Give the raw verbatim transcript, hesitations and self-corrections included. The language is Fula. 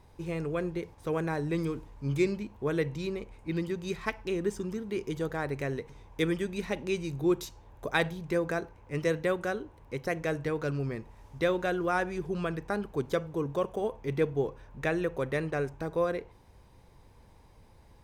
hen wonde so wona leñol gendi walla diine ina jogui haqqe resodirde e jogade galle eɓe jogui haqqeji gooti ko adi dewgal e nder dewgal e caggal dewgal mumen dewgal wawi hummande tan ko jabgol gorko o e debbo o galle ko dendal tagore